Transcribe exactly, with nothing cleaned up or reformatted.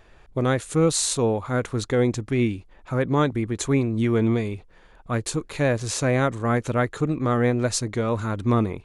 When I first saw how it was going to be, how it might be between you and me, I took care to say outright that I couldn't marry unless a girl had money.